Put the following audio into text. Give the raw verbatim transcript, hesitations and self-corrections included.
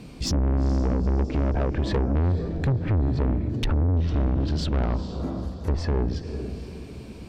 how to say, confusing tongue names as well. This is